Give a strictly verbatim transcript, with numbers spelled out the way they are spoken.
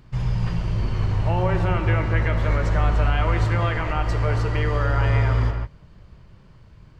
Always when I'm doing pickups in Wisconsin, I always feel like I'm not supposed to be where I am.